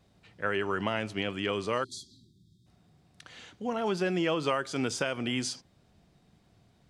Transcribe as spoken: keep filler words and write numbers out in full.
Area reminds me of the Ozarks. When I was in the Ozarks in the seventies,